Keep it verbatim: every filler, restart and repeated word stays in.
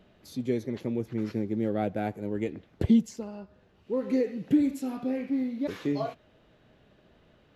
C J's gonna come with me. He's gonna give me a ride back, and then we're getting pizza. We're getting pizza, baby. Yeah.